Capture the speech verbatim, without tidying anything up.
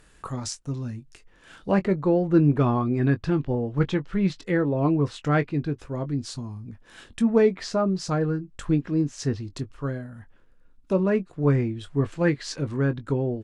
across the lake, like a golden gong in a temple, which a priest ere long will strike into throbbing song, to wake some silent, twinkling city to prayer. The lake waves were flakes of red gold,